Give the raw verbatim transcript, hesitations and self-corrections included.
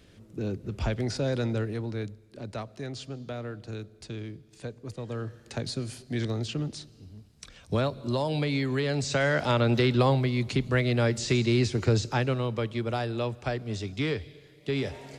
the, the piping side, and they're able to adapt the instrument better to, to fit with other types of musical instruments. Well, long may you reign, sir, and indeed long may you keep bringing out C Ds, because I don't know about you, but I love pipe music. Do you? Do you?